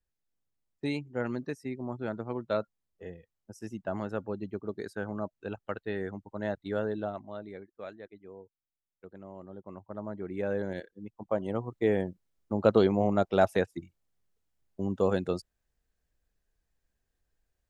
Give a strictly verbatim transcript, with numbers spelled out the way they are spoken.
Sí, realmente sí, como estudiante de facultad eh, necesitamos ese apoyo. Yo creo que esa es una de las partes un poco negativas de la modalidad virtual, ya que yo creo que no, no le conozco a la mayoría de, de mis compañeros porque nunca tuvimos una clase así juntos, entonces